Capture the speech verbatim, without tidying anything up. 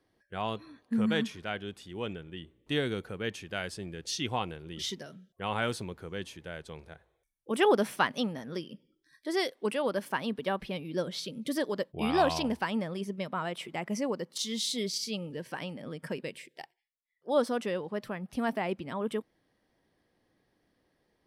然后可被取代就是提问能力、嗯、第二个可被取代是你的企划能力。是的。然后还有什么可被取代的状态？我觉得我的反应能力，就是我觉得我的反应比较偏娱乐性，就是我的娱乐性的反应能力是没有办法被取代、wow. 可是我的知识性的反应能力可以被取代。我有时候觉得我会突然天外飞来一笔，然后我就觉得